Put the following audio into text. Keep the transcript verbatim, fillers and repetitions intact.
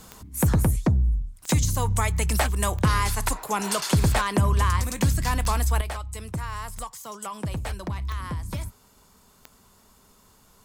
Future so bright they can see with no eyes. I took one look, he was mine, no lie. Medusa kind of bonus why they got them ties. Locked so long they thin the white eyes. Yes.